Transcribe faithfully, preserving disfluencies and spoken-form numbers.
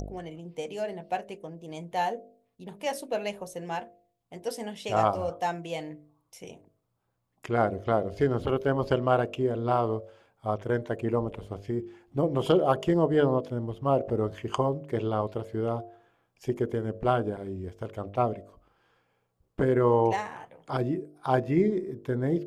como en el interior, en la parte continental, y nos queda súper lejos el mar, entonces no llega todo Ah, tan bien. Sí. claro, claro. Sí, nosotros tenemos el mar aquí al lado, a treinta kilómetros o así. No, nosotros, aquí en Oviedo no tenemos mar, pero en Gijón, que es la otra ciudad, sí que tiene playa y está el Cantábrico. Pero Claro. allí, allí tenéis